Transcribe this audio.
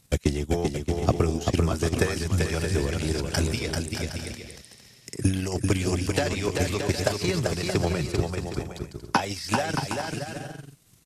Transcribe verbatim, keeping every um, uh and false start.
que llegó a producir más de tres millones de barriles al día, al día, al día. Lo prioritario es lo que está haciendo en este momento, aislar